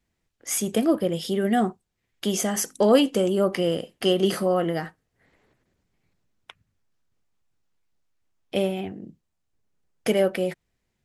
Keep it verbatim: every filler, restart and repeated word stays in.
Si tengo que elegir uno, quizás hoy te digo que, que elijo Olga. Eh, Creo que